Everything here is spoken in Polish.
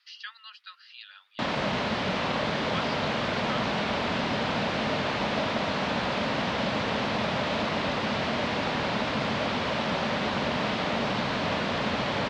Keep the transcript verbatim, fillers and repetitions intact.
ściągnąć tę chwilę.